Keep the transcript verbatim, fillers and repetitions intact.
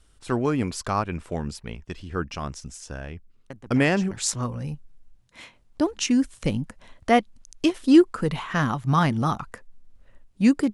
Sir William Scott informs me that he heard Johnson say, "A man who..." Slowly. "Don't you think that if you could have my luck, you could